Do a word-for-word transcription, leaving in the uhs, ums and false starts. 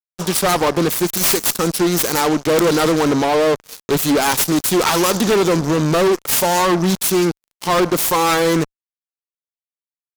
to travel. I've been to fifty-six countries, and I would go to another one tomorrow if you asked me to. I love to go to the remote, far-reaching, hard-to-find,